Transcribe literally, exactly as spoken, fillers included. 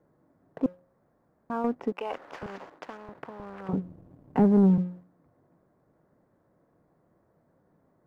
How to get to Tung Po Road Avenue?